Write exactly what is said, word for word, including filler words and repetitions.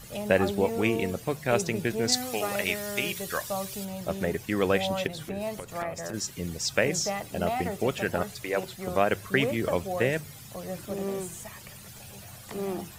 And that is what we in the podcasting business call a feed drop. I've made a few relationships with podcasters in the space, and I've been fortunate enough to be able to provide a preview of their... Or you're sort of a sack of potatoes.